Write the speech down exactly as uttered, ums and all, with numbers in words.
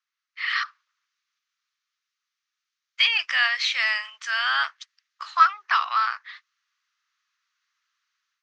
这个选择荒岛啊。